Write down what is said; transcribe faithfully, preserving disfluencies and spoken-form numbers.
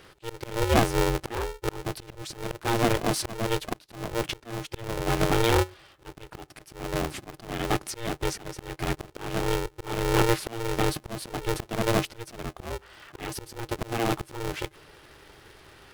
interiéria zvonka, hoci už sa dokázali oslobodiť od toho určitého štýlu uvažovania. Napríklad, keď sme boli v športovej redakcii a písali sa nejaké reportáže, oni mali namyslený ten spôsob, akým sa to robilo štyridsať rokov a ja som si na to pozeral ako fanúšik.